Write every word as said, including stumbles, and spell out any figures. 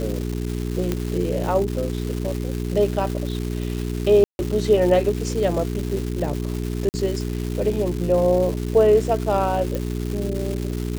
de, de autos, de fotos, de carros, eh, pusieron algo que se llama pico y placa. Entonces, por ejemplo, puedes sacar